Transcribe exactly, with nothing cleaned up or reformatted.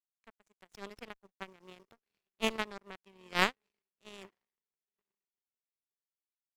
capacitaciones, el acompañamiento en la normatividad, eh,